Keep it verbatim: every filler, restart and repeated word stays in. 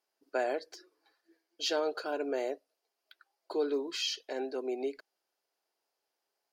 Berthe, Jean Carmet, Coluche and Dominique